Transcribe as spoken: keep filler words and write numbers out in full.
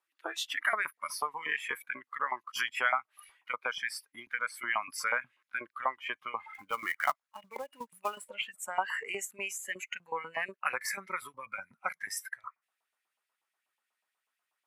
To jest ciekawe, wpasowuje się w ten krąg życia. To też jest interesujące. Ten krąg się tu domyka. Arboretum w Wolestraszycach jest miejscem szczególnym. Aleksandra Zuba-Ben, artystka.